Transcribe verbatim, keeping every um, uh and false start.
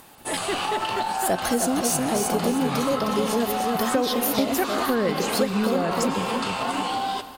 Sa présence a été démontrée dans des œuvres d'art japonais depuis mille ans.